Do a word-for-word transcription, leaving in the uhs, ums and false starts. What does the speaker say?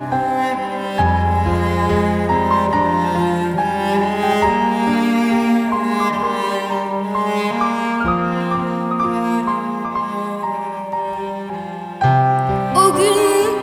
O gün